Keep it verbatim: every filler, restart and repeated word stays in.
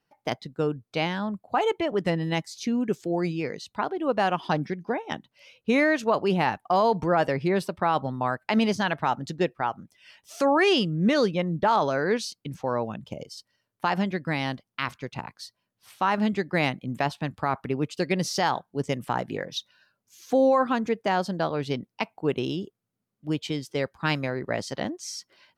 that to go down quite a bit within the next two to four years, probably to about a hundred grand. Here's what we have. Oh, brother, here's the problem, Mark. I mean, it's not a problem. It's a good problem. Three million dollars in four oh one k's, five hundred grand after tax, five hundred grand investment property, which they're going to sell within five years, four hundred thousand dollars in equity, which is their primary residence.